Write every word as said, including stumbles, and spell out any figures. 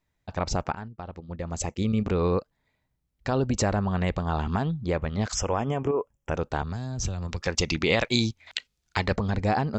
Akrab sapaan para pemuda masa kini, bro. Kalau bicara mengenai pengalaman, ya banyak keseruannya, bro. Terutama selama bekerja di B R I. Ada penghargaan